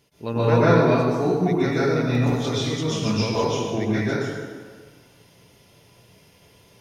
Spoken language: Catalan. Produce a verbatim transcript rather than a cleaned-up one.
La novel·la fou publicada en dinou fascicles mensuals publicats